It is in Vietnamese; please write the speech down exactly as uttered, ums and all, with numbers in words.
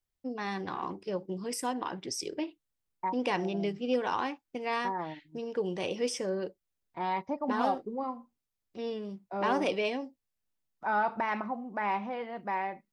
mà nó kiểu cũng hơi soi mói một chút xíu ấy, À, mình cảm nhận được cái điều đó ấy, thành ra à, mình cũng thấy hơi sợ. à thế không hợp Báo đúng không? ừ, báo có Ừ. thể về không? Ờ, bà mà không bà hay là bà